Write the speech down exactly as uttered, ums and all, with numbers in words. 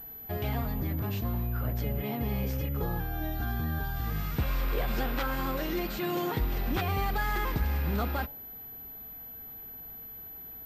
Дело не прошло, хоть и время истекло. Я взорвал и лечу в небо, но потом